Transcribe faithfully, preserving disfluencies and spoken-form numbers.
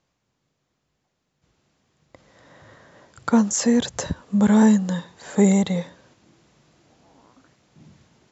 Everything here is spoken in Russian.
концерт брайана ферри